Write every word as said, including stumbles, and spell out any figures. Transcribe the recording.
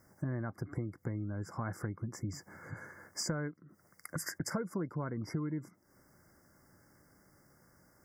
and then up to pink being those high frequencies. So it's, it's hopefully quite intuitive.